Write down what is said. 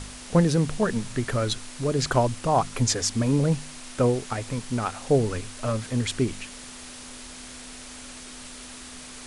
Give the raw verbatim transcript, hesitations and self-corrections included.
Point is important because what is called thought consists mainly, though I think not wholly, of inner speech.